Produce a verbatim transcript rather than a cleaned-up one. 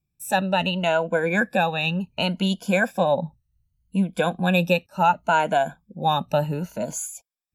somebody know where you're going and be careful. You don't want to get caught by the Wampa Hoofus.